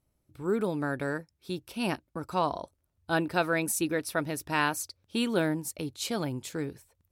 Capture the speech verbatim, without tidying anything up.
Brutal murder he can't recall. Uncovering secrets from his past, he learns a chilling truth.